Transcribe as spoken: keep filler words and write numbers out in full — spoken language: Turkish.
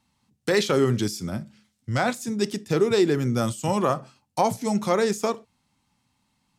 beş ay öncesine Mersin'deki terör eyleminden sonra Afyonkarahisar